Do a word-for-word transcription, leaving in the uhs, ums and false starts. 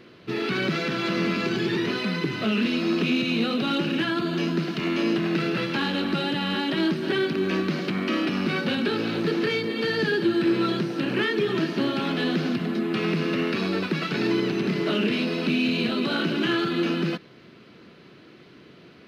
El Riqui i el Bernal ara per ara estan de dotze a trenta-dues a Ràdio Barcelona. El Riqui i el Bernal